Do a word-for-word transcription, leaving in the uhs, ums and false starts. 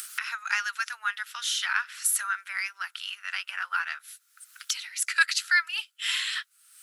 I have I live with a wonderful chef, so I'm very lucky that I get a lot of dinners cooked for me.